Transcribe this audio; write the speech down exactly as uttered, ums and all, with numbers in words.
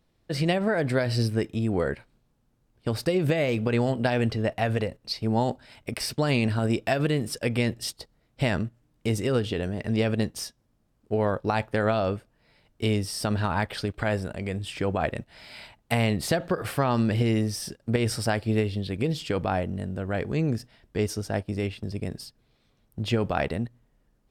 Because he never addresses the E word. He'll stay vague, but he won't dive into the evidence. He won't explain how the evidence against him is illegitimate and the evidence, or lack thereof, is somehow actually present against Joe Biden. And separate from his baseless accusations against Joe Biden and the right wing's baseless accusations against Joe Biden,